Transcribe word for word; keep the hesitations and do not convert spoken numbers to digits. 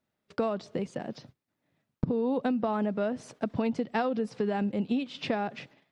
God, they said. Paul and Barnabas appointed elders for them in each church